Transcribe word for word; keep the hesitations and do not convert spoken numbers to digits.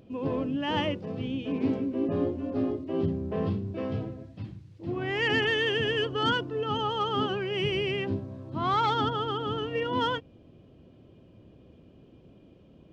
Moonlight beams with the glory of your